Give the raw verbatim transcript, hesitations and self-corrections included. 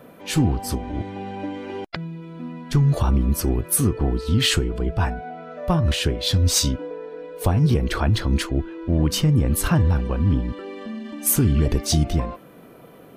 驻足。中华民族自古以水为伴，傍水生息，繁衍传承出五千年灿烂文明。岁月的积淀，